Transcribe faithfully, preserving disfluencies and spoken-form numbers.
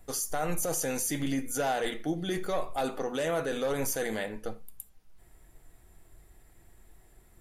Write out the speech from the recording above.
sostanza sensibilizzare il pubblico al problema del loro inserimento.